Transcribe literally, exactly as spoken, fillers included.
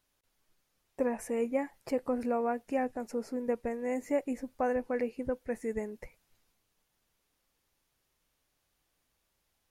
Tras ella, Checoslovaquia alcanzó su independencia y su padre fue elegido presidente.